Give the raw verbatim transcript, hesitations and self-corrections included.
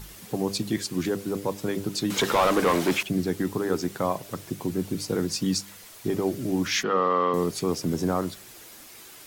pomocí těch služeb zaplacených to celý překládáme do angličtiny z jakýkoliv jazyka a pak ty cognitive services jedou už, co zase mezinárodní